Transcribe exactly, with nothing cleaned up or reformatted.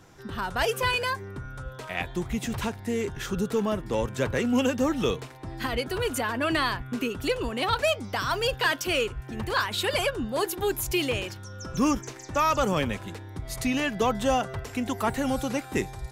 ভাবাই যায় না। এত কিছু থাকতে শুধু তোমার দরজাটাই মনে ধরলো? আরে তুমি জানো না, দেখলে মনে হবে দামি কাঠের, কিন্তু আসলে মজবুত স্টিলের। ধুর, তা আবার হয় নাকি? স্টিলের দরজা কিন্তু কাঠের মতো দেখতে?